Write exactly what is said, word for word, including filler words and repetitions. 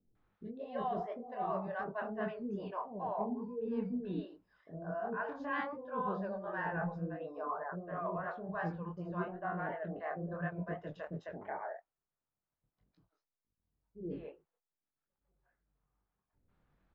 Perché io se trovi un appartamentino o un B e B eh, al centro, secondo me è la cosa migliore, però ora su questo non ti so aiutare perché dovremmo metterci a cercare. Sì.